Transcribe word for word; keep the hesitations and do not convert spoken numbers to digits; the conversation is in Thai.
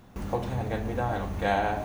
เขาแทนกันไม่ได้หรอกแก